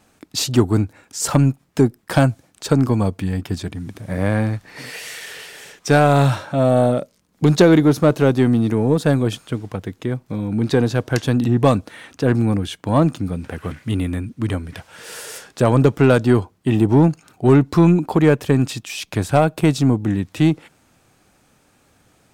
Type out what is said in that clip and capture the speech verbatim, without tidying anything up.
식욕은 섬뜩한 천고마비의 계절입니다. 에. 자, 아, 문자 그리고 스마트 라디오 미니로 사용과 신청곡 받을게요. 어, 문자는 샵 팔공공일 번, 짧은 건 오십 원, 긴 건 백 원, 미니는 무료입니다. 자, 원더풀 라디오 일, 이 부 올품 코리아 트렌치 주식회사 케이지 모빌리티